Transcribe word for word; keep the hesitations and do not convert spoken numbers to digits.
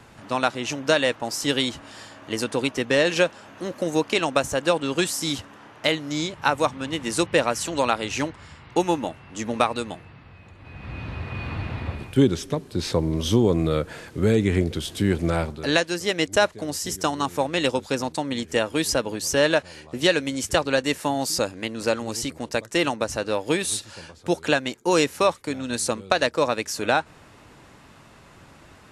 Dans la région d'Alep, en Syrie, les autorités belges ont convoqué l'ambassadeur de Russie. Elle nie avoir mené des opérations dans la région au moment du bombardement. La deuxième étape consiste à en informer les représentants militaires russes à Bruxelles via le ministère de la Défense. Mais nous allons aussi contacter l'ambassadeur russe pour clamer haut et fort que nous ne sommes pas d'accord avec cela